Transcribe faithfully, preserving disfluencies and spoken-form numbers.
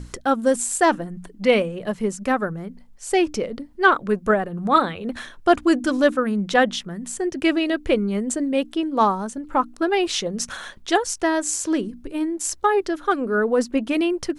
of the seventh day of his government, sated not with bread and wine, but with delivering judgments and giving opinions and making laws and proclamations, just as sleep, in spite of hunger, was beginning to